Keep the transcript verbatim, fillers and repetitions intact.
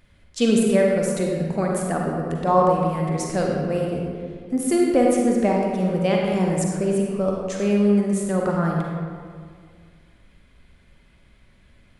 Jimmy Scarecrow stood in the corn stubble with the doll baby under his coat and waited, and soon Betsy was back again with Aunt Hannah's crazy quilt trailing in the snow behind her.